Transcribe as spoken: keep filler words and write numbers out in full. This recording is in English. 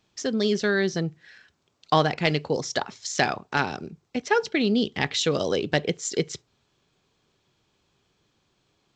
and lasers and all that kind of cool stuff. So um, it sounds pretty neat, actually, but it's it's